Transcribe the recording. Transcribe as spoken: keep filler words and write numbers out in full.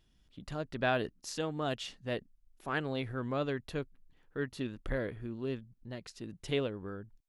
She talked about it so much that finally her mother took her to the parrot who lived next to the tailor bird.